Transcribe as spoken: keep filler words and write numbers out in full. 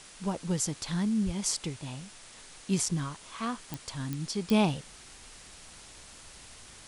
What was a ton yesterday is not half a ton today.